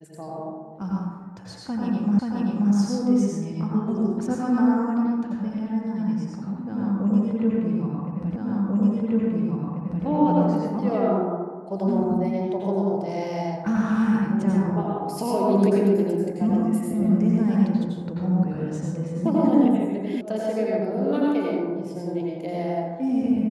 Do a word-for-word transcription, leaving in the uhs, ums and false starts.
ですか？あ、確かに、まさに、ま、そうですね。あ、おお魚あんまり食べられないですか？普段お肉料理がやっぱり、普段お肉料理がやっぱり多かったですか？そうなんです。うちは、あの、子供全員男の子で、あ、はい。じゃあ、ま、そう、肉肉肉って感じですね。うん、出ないとちょっと文句言われそうですね。そうなんですよね。私が今群馬県に住んでいてええええ。